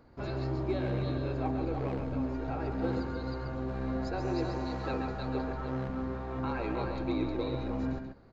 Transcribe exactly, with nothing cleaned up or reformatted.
Yeah, there's other problems that I personally suddenly felt that I want to be a broadcaster.